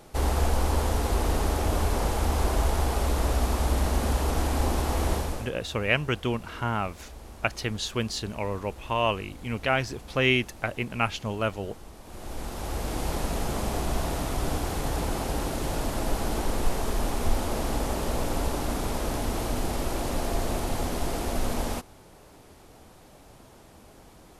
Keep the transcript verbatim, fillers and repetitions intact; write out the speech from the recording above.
Sorry, Edinburgh don't have a Tim Swinson or a Rob Harley. You know, guys that have played at international level.